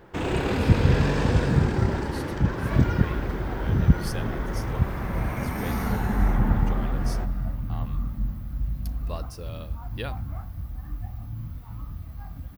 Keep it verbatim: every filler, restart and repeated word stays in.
But uh, yeah.